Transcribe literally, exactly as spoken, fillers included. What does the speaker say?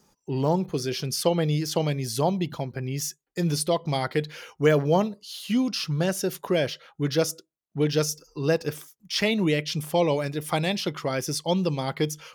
long positions, so many, so many zombie companies in the stock market, where one huge, massive crash will just will just let a f- chain reaction follow and a financial crisis on the markets